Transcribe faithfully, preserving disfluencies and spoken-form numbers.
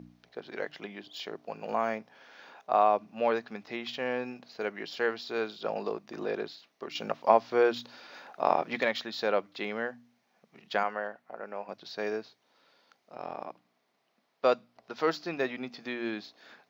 because it actually uses SharePoint Online. Uh, more documentation, set up your services, download the latest version of Office. Uh, you can actually set up Jammer, Jammer, I don't know how to say this. Uh, but the first thing that you need to do is